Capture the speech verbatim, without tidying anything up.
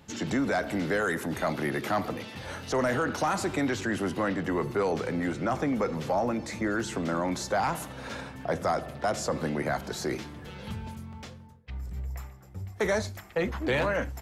To do that can vary from company to company. So when I heard Classic Industries was going to do a build and use nothing but volunteers from their own staff, I thought that's something we have to see. Hey guys. Hey, Dan.